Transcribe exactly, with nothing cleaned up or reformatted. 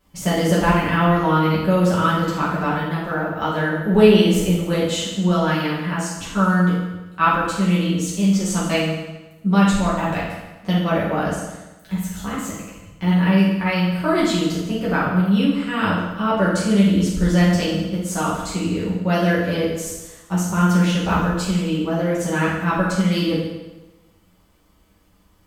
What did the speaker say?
said is about an hour long, and it goes on to talk about a number of other ways in which will.i.am has turned opportunities into something much more epic than what it was. It's classic. And I, I encourage you to think about when you have opportunities presenting itself to you, whether it's a sponsorship opportunity, whether it's an opportunity to